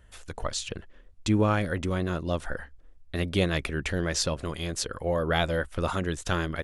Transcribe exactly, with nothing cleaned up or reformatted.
the question, do I or do I not love her? And again, I could return myself no answer, or rather, for the hundredth time, I